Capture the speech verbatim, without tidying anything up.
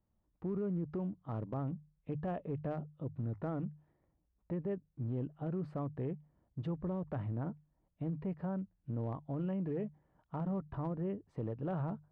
ᱯᱩᱨᱟᱹ ᱧᱩᱛᱩᱢ ᱟᱨᱵᱟᱝ ᱮᱴᱟᱜ ᱮᱴᱟᱜ ᱟᱹᱯᱱᱟᱹᱛᱟᱱ ᱛᱮᱛᱮᱫ ᱧᱮᱞ ᱟᱹᱨᱩ ᱥᱟᱣᱛᱮ ᱡᱚᱯᱲᱟᱣ ᱛᱟᱦᱮᱱᱟ, ᱮᱱᱛᱮᱠᱷᱟᱱ ᱱᱚᱣᱟ ᱚᱱᱞᱟᱭᱤᱱ ᱨᱮ ᱟᱨᱦᱚᱸ ᱴᱷᱟᱣ ᱨᱮ ᱥᱮᱞᱮᱫ ᱞᱟᱦᱟ